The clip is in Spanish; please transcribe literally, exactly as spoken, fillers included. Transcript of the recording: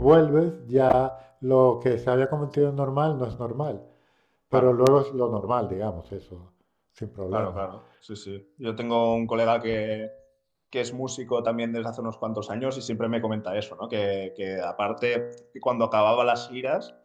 vuelves, ya lo que se había convertido en normal no es normal. Pero Claro, luego es lo normal, digamos, eso, sin claro, problema. claro. Sí, sí. Yo tengo un colega que, que es músico también desde hace unos cuantos años y siempre me comenta eso, ¿no? Que, que aparte, que cuando acababa las giras,